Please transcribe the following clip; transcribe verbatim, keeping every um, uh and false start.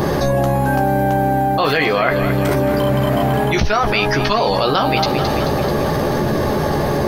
Oh, there you are. You found me, Kupo. Allow me to meet me.